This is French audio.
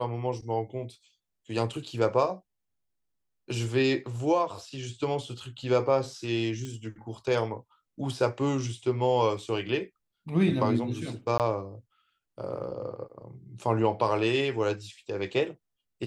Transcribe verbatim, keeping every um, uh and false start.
à un moment, je me rends compte qu'il y a un truc qui va pas, je vais voir si justement ce truc qui va pas, c'est juste du court terme ou ça peut justement euh, se régler. Oui, Donc, non, par mais bien exemple, je sûr. sais pas, euh, euh, enfin, lui en parler, voilà, discuter avec elle. Et